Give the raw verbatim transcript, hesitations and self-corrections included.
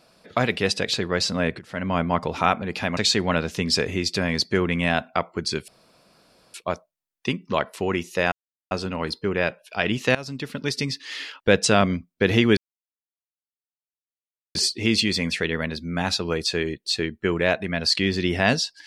I had a guest actually recently, a good friend of mine, Michael Hartman, who came on. Actually, one of the things that he's doing is building out upwards of, I think, like forty thousand, or he's built out eighty thousand different listings. But um, but he was he's using three D renders massively to to build out the amount of S K Us that he has.